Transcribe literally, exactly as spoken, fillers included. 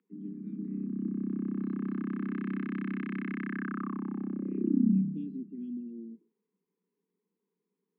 quasi chiamiamolo